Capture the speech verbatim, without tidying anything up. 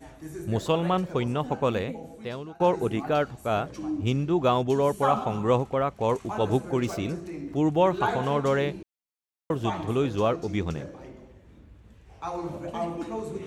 মুছলমান সৈন্যসকলে তেওঁলোকৰ অধিকাৰ থকা হিন্দু গাঁওবোৰৰ পৰা সংগ্ৰহ কৰা কৰ উপভোগ কৰিছিল, পূৰ্বৰ শাসনৰ দৰে যুদ্ধলৈ যোৱাৰ অবিহনে।